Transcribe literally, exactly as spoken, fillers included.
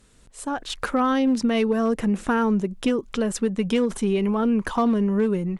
Such crimes may well confound the guiltless with the guilty in one common ruin,